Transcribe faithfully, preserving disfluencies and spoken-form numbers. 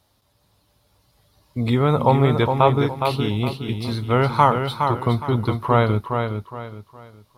Given only the public key, it is very hard to compute the private.